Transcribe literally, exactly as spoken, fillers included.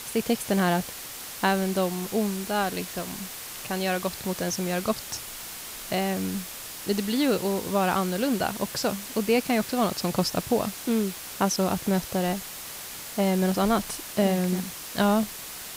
i texten här att även de onda liksom kan göra gott mot den som gör gott. Um, det blir ju att vara annorlunda också. Och det kan ju också vara något som kostar på. Mm. Alltså att möta det eh, med något annat. Um, ja.